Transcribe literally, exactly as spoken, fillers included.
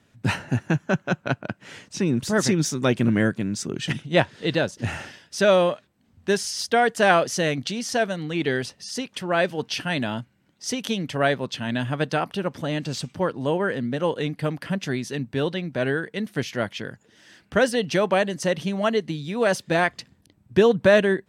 seems Perfect. seems like an American solution. Yeah, it does. So this starts out saying G seven leaders seek to rival China, seeking to rival China, have adopted a plan to support lower and middle income countries in building better infrastructure. President Joe Biden said he wanted the U S-backed Build Better